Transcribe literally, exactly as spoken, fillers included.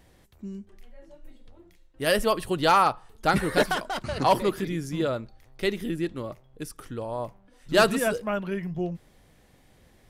Hm. Der ist überhaupt nicht rund. Ja, der ist überhaupt nicht rund. Ja, danke, du kannst mich auch, auch nur kritisieren. Katie kritisiert nur. Ist klar. So, ja, das ist erstmal ein Regenbogen.